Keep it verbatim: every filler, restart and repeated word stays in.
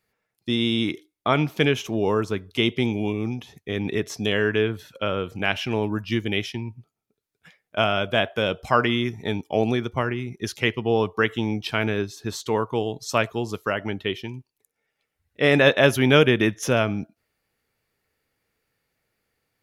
the unfinished war is a gaping wound in its narrative of national rejuvenation, uh, that the party and only the party is capable of breaking China's historical cycles of fragmentation. And as we noted, it's um,